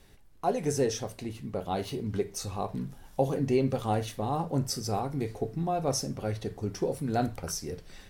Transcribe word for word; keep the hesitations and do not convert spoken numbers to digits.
alle gesellschaftlichen Bereiche im Blick zu haben, auch in dem Bereich war und zu sagen, wir gucken mal, was im Bereich der Kultur auf dem Land passiert.